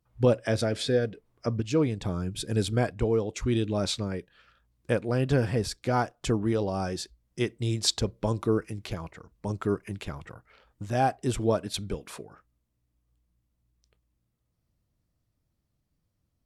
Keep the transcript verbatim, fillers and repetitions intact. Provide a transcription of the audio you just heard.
But as I've said a bajillion times, and as Matt Doyle tweeted last night, Atlanta has got to realize it needs to bunker and counter, bunker and counter. That is what it's built for.